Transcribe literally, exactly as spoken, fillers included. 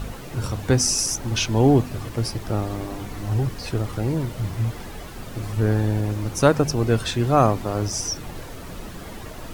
לחפש משמעות, לחפש את המהות של החיים, ומצא את עצמו דרך שירה, ואז